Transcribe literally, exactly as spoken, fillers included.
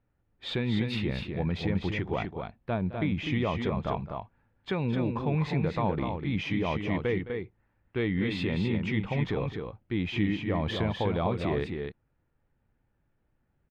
生与浅我们先不去管，但必须要正道。正悟空性的道理必须要具备。对于显密具通者，必须要深厚了解。